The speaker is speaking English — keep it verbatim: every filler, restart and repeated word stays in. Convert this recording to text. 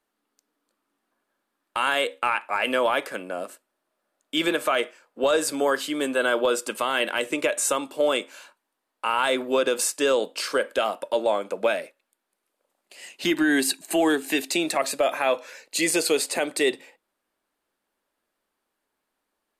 I, I, I know I couldn't have. Even if I was more human than I was divine, I think at some point I would have still tripped up along the way. Hebrews four fifteen talks about how Jesus was tempted